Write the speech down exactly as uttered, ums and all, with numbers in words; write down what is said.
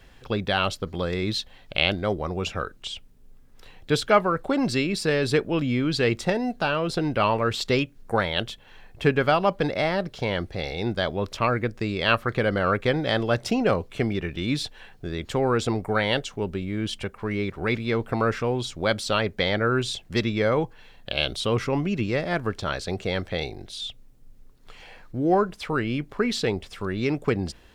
doused the blaze, and no one was hurt. Discover Quincy says it will use a ten thousand dollars state grant to develop an ad campaign that will target the African American and Latino communities. The tourism grant will be used to create radio commercials, website banners, video, and social media advertising campaigns. Ward three, Precinct three in Quincy